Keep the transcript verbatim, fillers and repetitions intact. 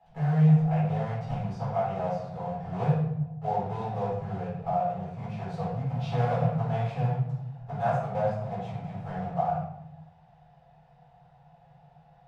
experience, I guarantee you somebody else is going through it or will go through it uh, in the future. So if you can share that information, then that's the best thing that you can do for anybody.